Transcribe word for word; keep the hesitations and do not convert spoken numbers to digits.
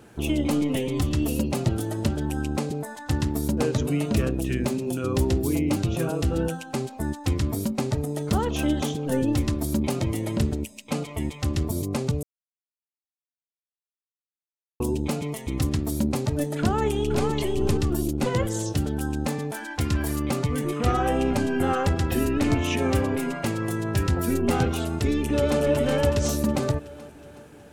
as we get to know each other cautiously. We're trying to impress, we're trying not to show too much eagerness.